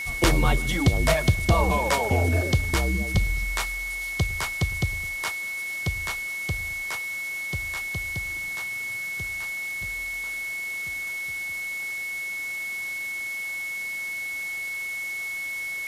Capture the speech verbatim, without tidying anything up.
in my U F O.